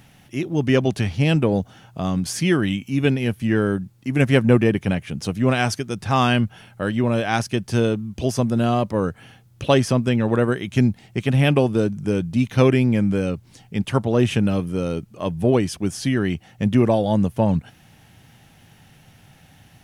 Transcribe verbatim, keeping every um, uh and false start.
it will be able to handle um, Siri even if you're even if you have no data connection. So if you want to ask it the time, or you want to ask it to pull something up or play something or whatever, it can it can handle the the decoding and the interpolation of the of voice with Siri and do it all on the phone.